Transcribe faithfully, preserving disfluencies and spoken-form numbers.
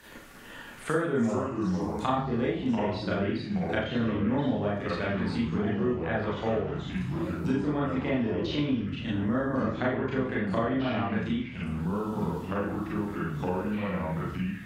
Furthermore, population-based studies have shown a normal life expectancy for the group as a whole. Listen once again to the change in the murmur of hypertrophic cardiomyopathy